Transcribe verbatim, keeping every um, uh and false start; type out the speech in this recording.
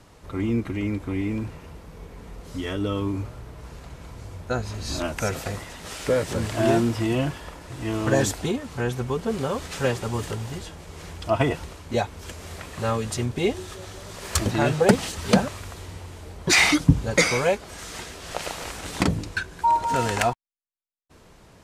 Green, green, green, yellow. That is That's perfect. It. Perfect. And here you press P, press the button now. Press the button, this. Oh, here. Yeah. Now it's in P. Handbrake. Yeah. That's correct. Turn it off.